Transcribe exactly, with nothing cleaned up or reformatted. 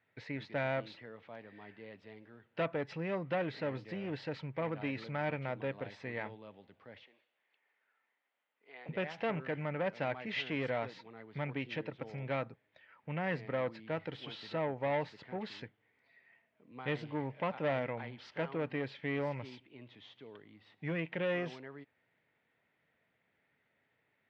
agresīvs tēvs. Tāpēc lielu daļu savas dzīves esmu pavadījis mērenā depresijā. Un pēc tam, kad mani vecāki izšķīrās, man bija četrpadsmit gadu, un aizbrauca katrs uz savu valsts pusi, es guvu patvērumu, skatoties filmas, jo ikreiz,